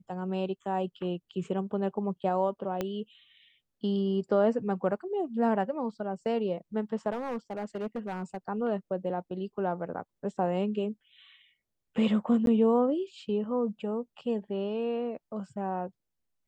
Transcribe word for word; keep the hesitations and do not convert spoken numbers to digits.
Capitán América y que quisieron poner como que a otro ahí y todo eso. Me acuerdo que me- la verdad que me gustó la serie. Me empezaron a gustar las series que estaban sacando después de la película, ¿verdad? Esta de Endgame. Pero cuando yo vi She-Hulk, yo quedé, o sea,